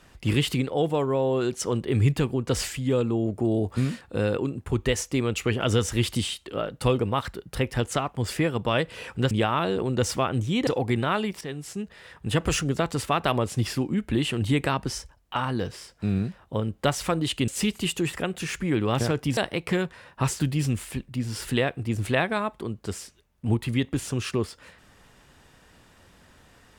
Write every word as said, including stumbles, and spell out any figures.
die richtigen Overalls und im Hintergrund das F I A-Logo mhm. äh, und ein Podest dementsprechend. Also das ist richtig äh, toll gemacht, trägt halt zur Atmosphäre bei. Und das ist genial und das war an jeder Originallizenzen. Und ich habe ja schon gesagt, das war damals nicht so üblich und hier gab es alles. Mhm. Und das fand ich, zieht dich durchs ganze Spiel. Du hast ja. halt dieser Ecke, hast du diesen, dieses Flair, diesen Flair gehabt und das motiviert bis zum Schluss.